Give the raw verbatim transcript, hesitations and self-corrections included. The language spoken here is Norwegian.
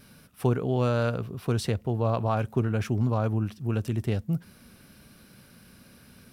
for å, for å se på hva, hva er korrelasjonen, hva er volatiliteten.